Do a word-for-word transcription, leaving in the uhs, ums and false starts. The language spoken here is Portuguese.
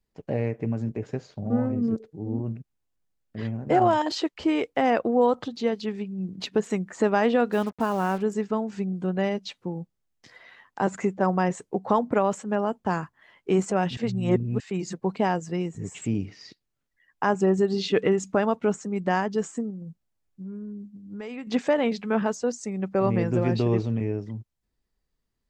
é, tem umas interseções e Uhum. tudo. É bem Eu legal. acho que é o outro de adivinhar, tipo assim, que você vai jogando palavras e vão vindo, né? Tipo, as que estão mais. O quão próxima ela tá. Esse eu acho Virginia, é E difícil, porque às é vezes, difícil. às vezes eles, jo- eles põem uma proximidade assim, hum, meio diferente do meu raciocínio, pelo Meio menos. Eu acho ele. duvidoso mesmo.